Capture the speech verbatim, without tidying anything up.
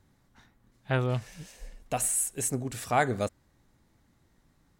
Also. Das ist eine gute Frage. Was